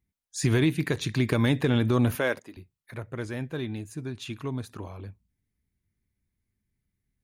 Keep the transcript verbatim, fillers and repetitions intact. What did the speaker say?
Si verifica ciclicamente nelle donne fertili e rappresenta l'inizio del ciclo mestruale.